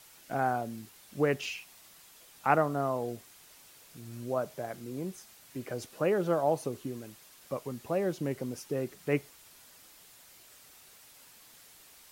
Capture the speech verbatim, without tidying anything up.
um, which I don't know what that means, because players are also human. But when players make a mistake, they